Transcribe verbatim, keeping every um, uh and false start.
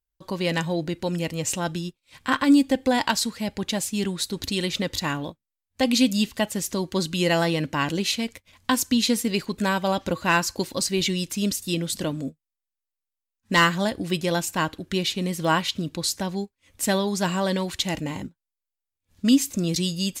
celkově na houby poměrně slabý a ani teplé a suché počasí růstu příliš nepřálo. Takže dívka cestou pozbírala jen pár lišek a spíše si vychutnávala procházku v osvěžujícím stínu stromů. Náhle uviděla stát u pěšiny zvláštní postavu, celou zahalenou v černém. Místní řídící